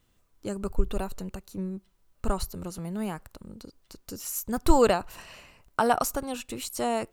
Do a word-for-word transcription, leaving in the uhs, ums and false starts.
jakby kultura w tym takim prostym rozumieniu, no jak to? To, to, to jest natura. Ale ostatnio rzeczywiście